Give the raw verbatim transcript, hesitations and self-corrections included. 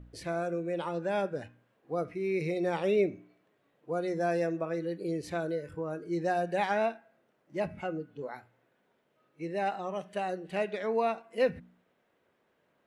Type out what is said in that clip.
الإنسان من عذابه وفيه نعيم. ولذا ينبغي للإنسان إخوان إذا دعا يفهم الدعاء. إذا أردت أن تدعو افهم